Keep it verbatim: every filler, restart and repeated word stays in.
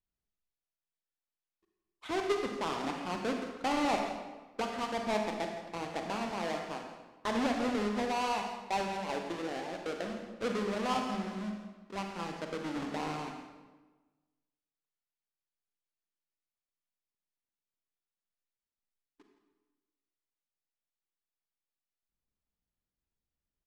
ถ้าที่ปรึกษานะคะก็ก็ราคาจะพอกับอ่ากับบ้านเราอะค่ะอันนี้ยังไม่รู้เพราะว่าไปมาหลายปีแล้วเดี๋ยวต้องไปดูว่ารอบนี้ราคาจะไปดีได้